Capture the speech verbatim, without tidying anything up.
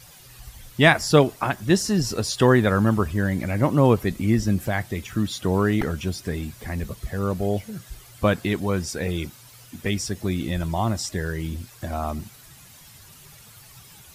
Yeah, so uh, this is a story that I remember hearing, and I don't know if it is in fact a true story or just a kind of a parable, sure. but it was a basically in a monastery. Um,